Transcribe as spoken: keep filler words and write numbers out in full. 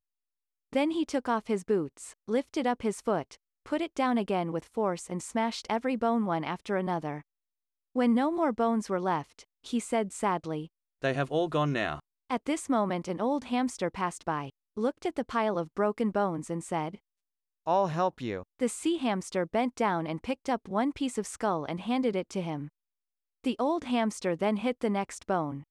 Then he took off his boots, lifted up his foot, put it down again with force and smashed every bone one after another. When no more bones were left, he said sadly, "They have all gone now." At this moment an old hamster passed by, looked at the pile of broken bones and said, "I'll help you." The sea hamster bent down and picked up one piece of skull and handed it to him. The old hamster then hit the next bone,